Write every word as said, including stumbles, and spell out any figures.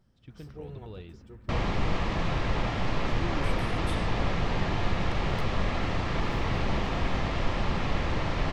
To control the blaze.